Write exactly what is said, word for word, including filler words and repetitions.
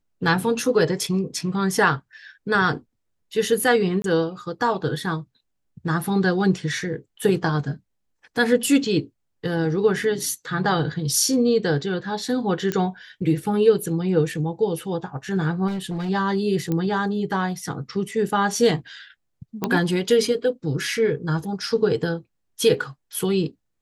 男方出轨的情情况下，那就是在原则和道德上，男方的问题是最大的。但是具体呃，如果是谈到很细腻的，就是他生活之中，女方又怎么有什么过错，导致男方有什么压抑、什么压力大，想出去发泄，我感觉这些都不是男方出轨的借口，所以